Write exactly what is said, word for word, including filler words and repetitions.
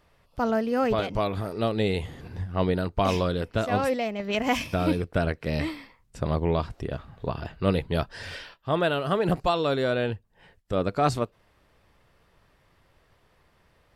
Palloilijoiden. Pa- pal- no niin, Haminan palloilijoiden. Se on onks... yleinen virhe. Tämä on niinku tärkeä, sama kuin Lahti ja Lahe. No niin, joo. Haminan, Haminan palloilijoiden tuota, kasvat...